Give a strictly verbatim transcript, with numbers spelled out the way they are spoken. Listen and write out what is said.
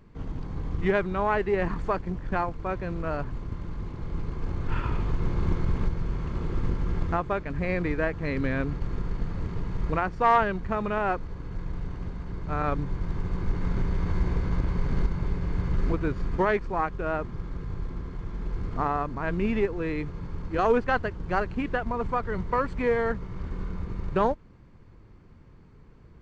You have no idea how fucking, how fucking, uh, how fucking handy that came in. When I saw him coming up, um, with his brakes locked up, um, I immediately, you always got to, got to keep that motherfucker in first gear. Don't